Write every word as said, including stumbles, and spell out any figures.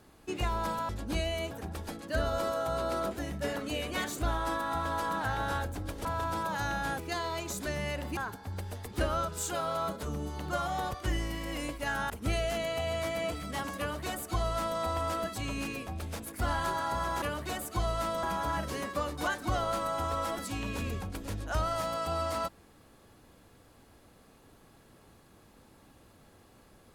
Do wypełnienia szmat. Machaj szmerwia do przodu popycha. Niech nam trochę schłodzi skwar, trochę skwarny pokład łodzi. O